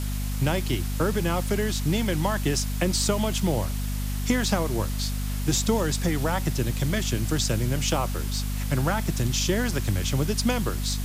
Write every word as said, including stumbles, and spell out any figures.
Nike, Urban Outfitters, Neiman Marcus, and so much more. Here's how it works. The stores pay Rakuten a commission for sending them shoppers, and Rakuten shares the commission with its members.